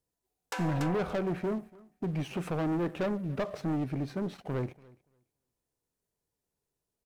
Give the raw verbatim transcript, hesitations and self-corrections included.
Mhenni Xalifi i d-yessufɣen yakan ddeqs n yidlisen s teqbaylit.